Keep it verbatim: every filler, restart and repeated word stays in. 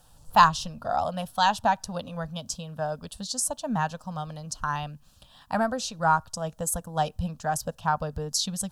fashion girl. And they flash back to Whitney working at Teen Vogue, which was just such a magical moment in time. I remember she rocked like this like light pink dress with cowboy boots. She was like